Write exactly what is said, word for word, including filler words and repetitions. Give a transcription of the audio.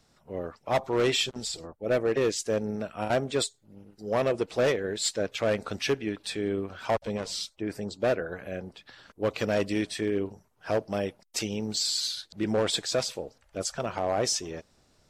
or operations or whatever it is, then I'm just one of the players that try and contribute to helping us do things better. And what can I do to help my teams be more successful? That's kind of how I see it.